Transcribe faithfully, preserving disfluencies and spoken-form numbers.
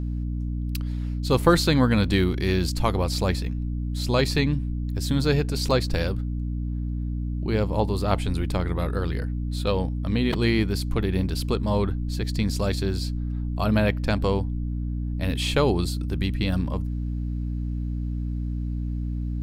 So the first thing we're going to do is talk about slicing. Slicing, as soon as I hit the slice tab, we have all those options we talked about earlier. So immediately this put it into split mode, sixteen slices, automatic tempo, and it shows the B P M of